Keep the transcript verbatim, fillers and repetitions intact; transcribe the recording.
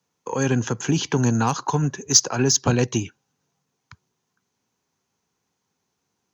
euren Verpflichtungen nachkommt, ist alles Paletti.